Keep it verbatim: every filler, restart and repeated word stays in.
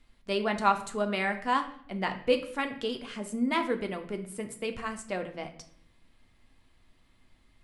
They went off to America, and that big front gate has never been opened since they passed out of it.